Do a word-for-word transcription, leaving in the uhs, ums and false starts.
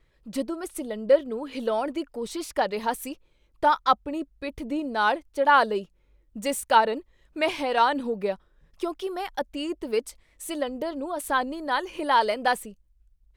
ਜਦੋਂ ਮੈਂ ਸਿਲੰਡਰ ਨੂੰ ਹਿਲਾਉਣ ਦੀ ਕੋਸ਼ਿਸ਼ ਕਰ ਰਿਹਾ ਸੀ ਤਾਂ ਆਪਣੀ ਪਿੱਠ ਦੀ ਨਾੜ ਚੜ੍ਹਾ ਲਈ, ਜਿਸ ਕਾਰਨ ਮੈਂ ਹੈਰਾਨ ਹੋ ਗਿਆ ਕਿਉਂਕਿ ਮੈਂ ਅਤੀਤ ਵਿੱਚ ਸਿਲੰਡਰ ਨੂੰ ਆਸਾਨੀ ਨਾਲ ਹਿਲਾ ਲੈਂਦਾ ਸੀ।